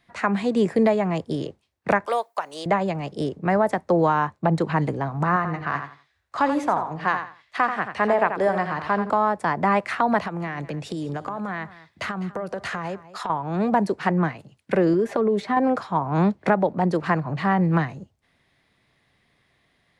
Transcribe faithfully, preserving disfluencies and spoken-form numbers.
ทำให้ดีขึ้นได้ยังไงอีกรักโลกกว่านี้ได้ยังไงอีกไม่ว่าจะตัวบรรจุภัณฑ์หรือหลังบ้านนะคะข้อที่สองค่ะถ้าหากท่านได้รับเรื่องนะคะท่านก็จะได้เข้ามาทำงานเป็นทีมแล้วก็มาทำโปรโตไทป์ของบรรจุภัณฑ์ใหม่หรือโซลูชันของระบบบรรจุภัณฑ์ของท่านใหม่